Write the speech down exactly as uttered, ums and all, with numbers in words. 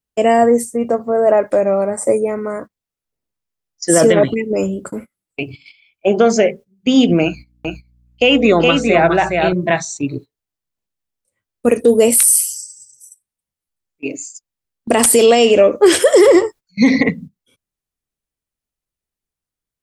Era Distrito Federal, pero ahora se llama Ciudad, Ciudad de, México. de México. Sí. Entonces, dime, ¿qué idioma, ¿qué idioma se habla se en Brasil? Portugués. Yes. Brasileiro.